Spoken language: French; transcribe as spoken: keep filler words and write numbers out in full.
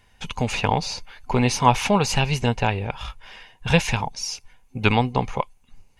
toute confiance, connaissant à fond le service d'intérieur. Référence : demande d'emploi.